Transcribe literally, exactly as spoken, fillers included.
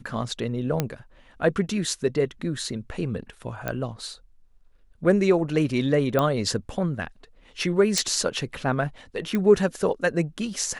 cast any longer. I produced the dead goose in payment for her loss. When the old lady laid eyes upon that, she raised such a clamour that you would have thought that the geese